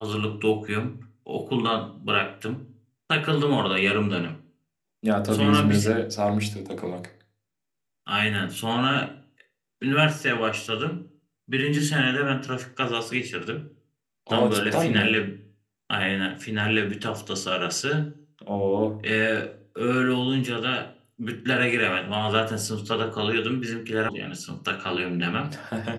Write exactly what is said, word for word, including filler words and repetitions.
Hazırlıkta okuyorum. Okuldan bıraktım. Takıldım orada yarım dönem. Ya tabii Sonra biz İzmir'de sarmıştır takılmak. aynen. Sonra üniversiteye başladım. Birinci senede ben trafik kazası geçirdim. Aa, Tam böyle cidden mi? finalle aynen finalle büt haftası arası. Oo. Ee, öyle olunca da bütlere giremedim. Ama zaten sınıfta da kalıyordum. Bizimkilere yani sınıfta kalıyorum demem.